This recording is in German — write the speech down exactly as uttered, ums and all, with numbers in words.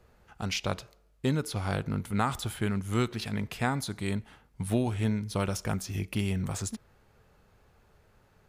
anstatt innezuhalten und nachzuführen und wirklich an den Kern zu gehen, wohin soll das Ganze hier gehen? Was ist